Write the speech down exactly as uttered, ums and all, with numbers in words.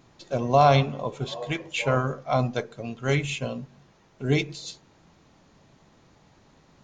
A line of scripture and the congregation reads,